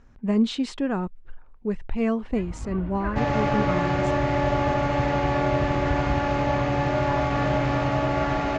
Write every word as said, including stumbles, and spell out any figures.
Then she stood up, with pale face and wide open eyes.